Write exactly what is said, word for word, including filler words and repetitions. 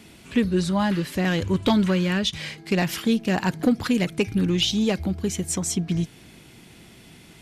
Plus besoin de faire autant de voyages, que l'Afrique a compris la technologie, a compris cette sensibilité.